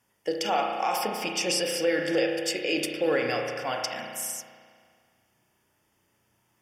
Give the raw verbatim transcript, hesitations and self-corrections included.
The top often features a flared lip to aid pouring out the contents.